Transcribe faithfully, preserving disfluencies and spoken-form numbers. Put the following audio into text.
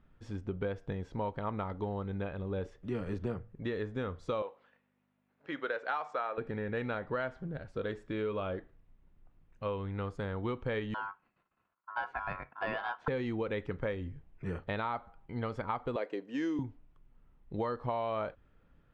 this is the best thing smoking. I'm not going to nothing unless yeah, it's them. Yeah, it's them. So people that's outside looking in, they not grasping that. So they still like, oh, you know what I'm saying? We'll pay you. Tell you what they can pay you. Yeah. And I, you know what I'm saying? I feel like if you work hard